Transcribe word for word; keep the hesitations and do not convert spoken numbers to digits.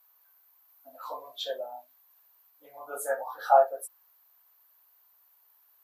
הנכונות של הלימוד הזה מוכיחה את עצמי.